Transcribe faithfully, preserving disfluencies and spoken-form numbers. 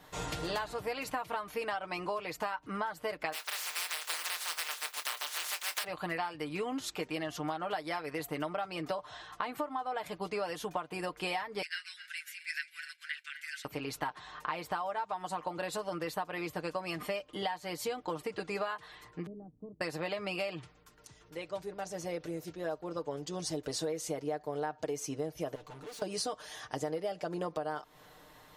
La socialista Francina Armengol está más cerca del secretario general de Junts, que tiene en su mano la llave de este nombramiento, ha informado a la ejecutiva de su partido que han llegado a un principio de acuerdo con el Partido Socialista. A esta hora vamos al Congreso, donde está previsto que comience la sesión constitutiva de las Cortes. Belén Miguel. De confirmarse ese principio de acuerdo con Junts, el P S O E se haría con la presidencia del Congreso y eso allanaría el camino para